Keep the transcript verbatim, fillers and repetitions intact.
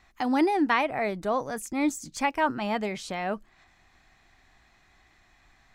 I want to invite our adult listeners to check out my other show,